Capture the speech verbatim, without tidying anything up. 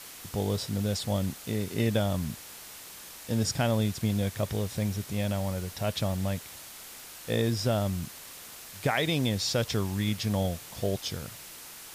We'll listen to this one. It, it um, and this kind of leads me into a couple of things at the end I wanted to touch on. Like, is um, guiding is such a regional culture.